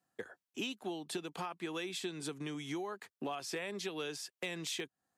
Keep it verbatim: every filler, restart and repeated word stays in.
equal to the populations of New York, Los Angeles, and Chicago.